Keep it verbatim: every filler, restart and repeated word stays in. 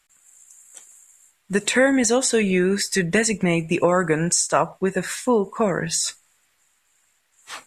The term is also used to designate the organ stop with a full chorus.